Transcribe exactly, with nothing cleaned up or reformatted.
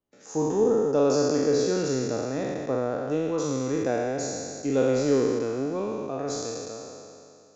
Futur de les aplicacions d'Internet per a llengües minoritàries i la visió de Google al respecte.